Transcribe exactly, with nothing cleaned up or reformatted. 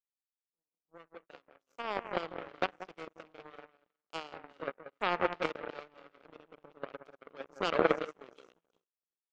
work with them or solve them or investigate them more, um, or, or provocate them. I mean, I think there's a lot of different ways. It's not always a solution.